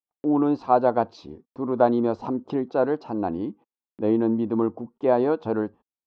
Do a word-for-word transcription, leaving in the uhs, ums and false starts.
우는 사자같이 두루다니며 삼킬 자를 찾나니 너희는 믿음을 굳게 하여 저를